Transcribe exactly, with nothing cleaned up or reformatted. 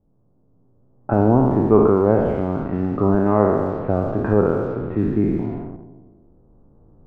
I want to book a restaurant in Glen Arbor, South Dakota for two people.